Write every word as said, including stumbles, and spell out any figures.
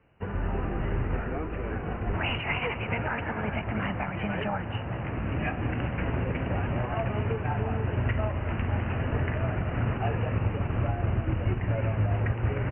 Raise your hand if you've been personally victimized by Regina George. Yeah.